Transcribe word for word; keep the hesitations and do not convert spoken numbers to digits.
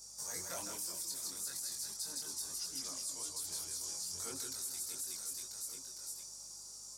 Bei dreihundertfünfzig oder sechzig Prozent unserer Spüler als Holz wären, könnte das nicht